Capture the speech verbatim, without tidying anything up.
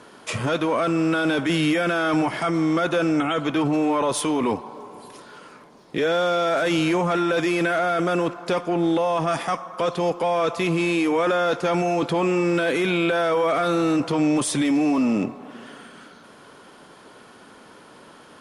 أشهد أن نبينا محمدًا عبده ورسوله. يا أيها الذين آمنوا اتقوا الله حق تقاته ولا تموتن إلا وأنتم مسلمون.